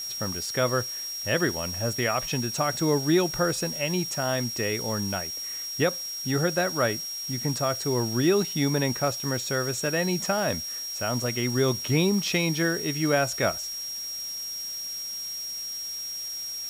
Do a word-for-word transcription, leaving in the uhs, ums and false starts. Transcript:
From Discover, everyone has the option to talk to a real person anytime, day or night. Yep, you heard that right. You can talk to a real human in customer service at any time. Sounds like a real game changer if you ask us.